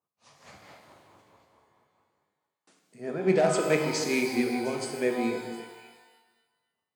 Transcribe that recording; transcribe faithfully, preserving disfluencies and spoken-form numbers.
Yeah, maybe that's what Mickey sees. He, he wants to maybe